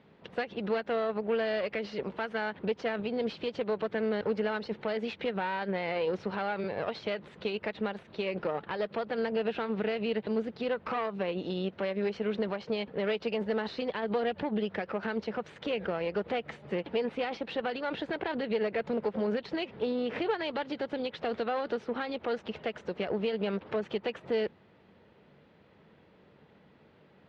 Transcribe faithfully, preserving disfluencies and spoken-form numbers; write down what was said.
I była to w ogóle jakaś faza bycia w innym świecie, bo potem udzielałam się w poezji śpiewanej, usłuchałam Osieckiej, Kaczmarskiego, ale potem nagle weszłam w rewir muzyki rockowej i pojawiły się różne właśnie Rage Against the Machine albo Republika, kocham Ciechowskiego, jego teksty, więc ja się przewaliłam przez naprawdę wiele gatunków muzycznych i chyba najbardziej to, co mnie kształtowało, to słuchanie polskich tekstów. Ja uwielbiam polskie teksty.